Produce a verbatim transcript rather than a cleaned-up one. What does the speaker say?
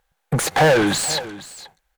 Exposed.